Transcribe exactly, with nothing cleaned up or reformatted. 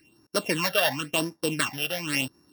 แล้วผลมันจะออกมาเป็นเป็นแบบนี้ได้ไง